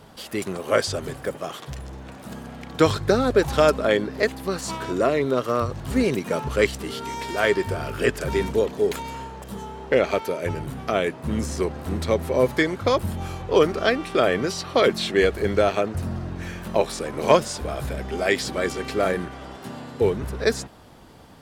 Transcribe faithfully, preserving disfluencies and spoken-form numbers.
richtigen Rösser mitgebracht. Doch da betrat ein etwas kleinerer, weniger prächtig gekleideter Ritter den Burghof. Er hatte einen alten Suppentopf auf dem Kopf und ein kleines Holzschwert in der Hand. Auch sein Ross war vergleichsweise klein und es